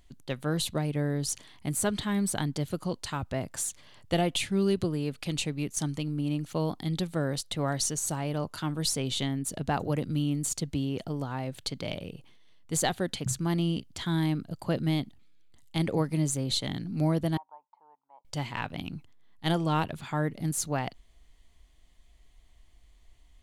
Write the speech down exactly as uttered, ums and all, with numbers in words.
with diverse writers, and sometimes on difficult topics that I truly believe contribute something meaningful and diverse to our societal conversations about what it means to be alive today. This effort takes money, time, equipment, and organization, more than I'd like to admit to having, and a lot of heart and sweat.